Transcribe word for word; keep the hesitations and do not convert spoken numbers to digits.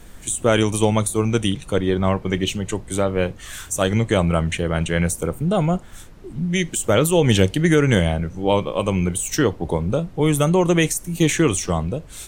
süper yıldız olmak zorunda değil. Kariyerini Avrupa'da geçirmek çok güzel ve saygınlık uyandıran bir şey bence Enes tarafında ama büyük bir süper yıldız olmayacak gibi görünüyor yani. Bu adamın da bir suçu yok bu konuda. O yüzden de orada bir eksiklik yaşıyoruz şu anda.